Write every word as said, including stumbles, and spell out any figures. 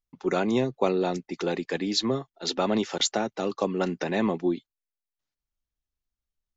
contemporània quan l'anticlericalisme es va manifestar tal com l'entenem avui.